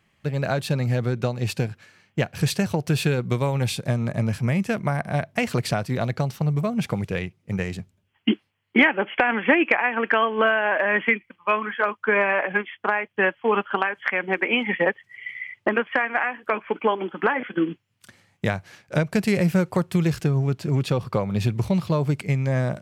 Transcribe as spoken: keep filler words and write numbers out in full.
er in de uitzending hebben, dan is er ja, gesteggel tussen bewoners en, en de gemeente. Maar uh, eigenlijk staat u aan de kant van het bewonerscomité in deze. Ja, dat staan we zeker. Eigenlijk al uh, sinds de bewoners ook uh, hun strijd uh, voor het geluidsscherm hebben ingezet. En dat zijn we eigenlijk ook van plan om te blijven doen. Ja, uh, kunt u even kort toelichten hoe het, hoe het zo gekomen is? Het begon geloof ik in uh,